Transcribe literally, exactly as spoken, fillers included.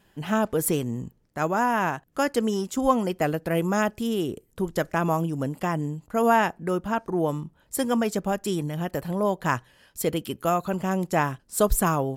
ห้าเปอร์เซ็นต์ แต่ว่าก็จะมีช่วงในแต่ละไตรมาสที่ถูกจับตามองอยู่เหมือนกันเพราะว่าโดยภาพรวมซึ่งก็ไม่เฉพาะจีนนะคะแต่ทั้งโลกค่ะเศรษฐกิจก็ค่อนข้างจะซบเซา